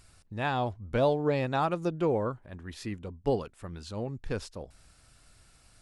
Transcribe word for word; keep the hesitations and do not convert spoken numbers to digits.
Now, Bell ran out of the door and received a bullet from his own pistol.